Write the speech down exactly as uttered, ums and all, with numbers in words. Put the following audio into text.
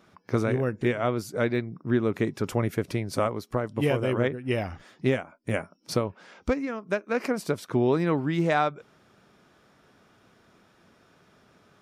Because I yeah, I was I didn't relocate till twenty fifteen, so I was probably before yeah, that, right? Were, yeah, yeah, yeah. So, but you know that that kind of stuff's cool. You know, rehab.